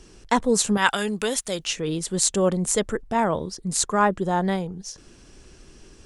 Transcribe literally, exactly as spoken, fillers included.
Apples from our own birthday trees were stored in separate barrels, inscribed with our names.